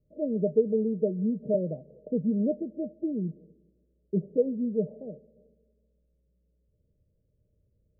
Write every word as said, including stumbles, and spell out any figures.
things that they believe that you care about. So if you look at your feed, it shows you your heart.